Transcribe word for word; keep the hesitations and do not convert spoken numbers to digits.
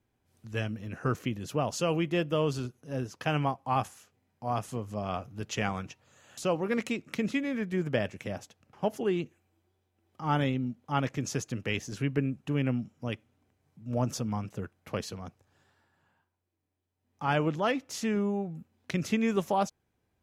them in her feed as well. So we did those as, as kind of off off of uh, the challenge. So we're going to keep continue to do the BadgerCast, hopefully on a on a consistent basis. We've been doing them like once a month or twice a month. I would like to continue the Floss